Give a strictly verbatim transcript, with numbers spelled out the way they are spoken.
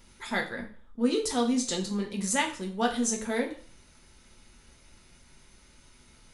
Parker, will you tell these gentlemen exactly what has occurred?